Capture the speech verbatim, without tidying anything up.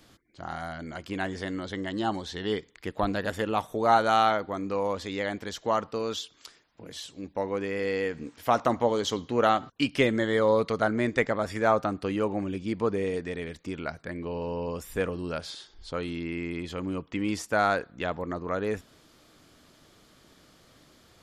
O sea, aquí nadie se, nos engañamos, se ve que cuando hay que hacer la jugada, cuando se llega en tres cuartos, pues un poco de... falta un poco de soltura y que me veo totalmente capacitado, tanto yo como el equipo, de, de revertirla. Tengo cero dudas. Soy, soy muy optimista ya por naturaleza.